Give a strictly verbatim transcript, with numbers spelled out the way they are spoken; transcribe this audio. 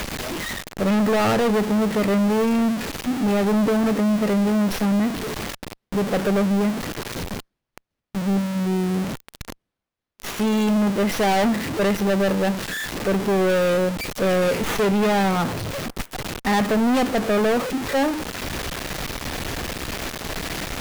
Por ejemplo, ahora yo tengo que rendir, día veintiuno tengo que rendir un examen de patología. Y sí, muy pesado, pero es la verdad, porque eh, sería anatomía patológica,